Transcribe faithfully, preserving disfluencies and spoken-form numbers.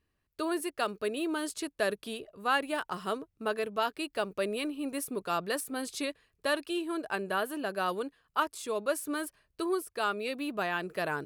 تُہنٛزِ کمپنی منٛز چھِ ترقی واریاہ اہم مگر باقی کمپنین ہٕنٛدِس مُقابلَس منٛز چھِ ترقی ہُنٛد اندازٕ لگاوُن اتھ شعبس منٛز تُہنٛز کامیٲبی بیان کران۔